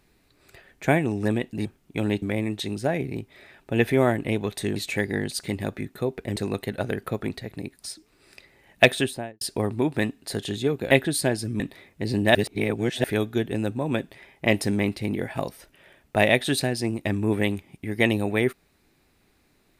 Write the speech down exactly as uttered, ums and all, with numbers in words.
Trying to limit the you'll need to manage anxiety, but if you aren't able to, these triggers can help you cope and to look at other coping techniques. Exercise or movement, such as yoga. Exercise and movement is a net idea which to feel good in the moment and to maintain your health. By exercising and moving, you're getting away from